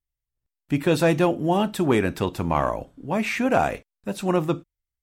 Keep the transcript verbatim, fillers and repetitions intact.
Because I don't want to wait until tomorrow. Why should I? That's one of the